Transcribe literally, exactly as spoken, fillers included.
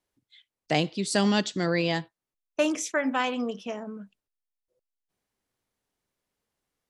Thank you so much, Maria. Thanks for inviting me, Kim.